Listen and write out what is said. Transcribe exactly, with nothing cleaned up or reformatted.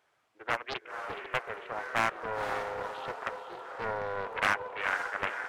dobbiamo dire che è stato risultato soprattutto grazie anche alla